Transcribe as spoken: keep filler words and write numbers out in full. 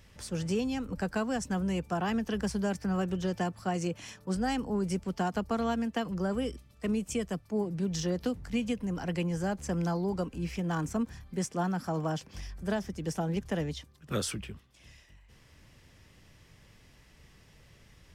обсуждения. Каковы основные параметры государственного бюджета Абхазии? Узнаем у депутата парламента, главы Комитета по бюджету, кредитным организациям, налогам и финансам Беслана Халваш. Здравствуйте, Беслан Викторович. Здравствуйте.